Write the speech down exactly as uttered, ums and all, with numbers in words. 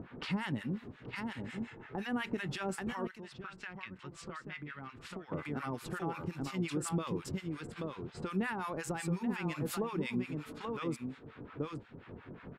Canon, Canon, and then I can adjust and particles per second. Let's start maybe around four, maybe and I'll turn on continuous turn on mode. Continuous mode. So now, as I'm so moving now, and floating, moving and floating, those, those